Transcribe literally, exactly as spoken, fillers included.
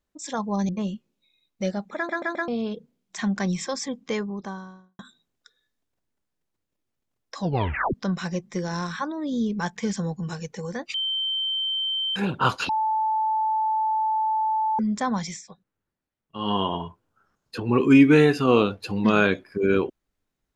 프랑스라고 하는데 내가 프랑스에 잠깐 있었을 때보다 더 먹었던 바게트가 하노이 마트에서 먹은 바게트거든? 아, 진짜 맛있어. 어, 정말 의외에서 응, 정말 그